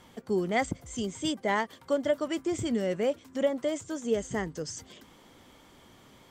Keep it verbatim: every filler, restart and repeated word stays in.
Vacunas sin cita contra COVID diecinueve durante estos días santos.